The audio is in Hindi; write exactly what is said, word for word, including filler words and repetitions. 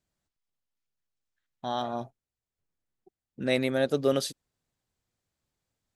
हाँ। नहीं नहीं, मैंने तो दोनों से।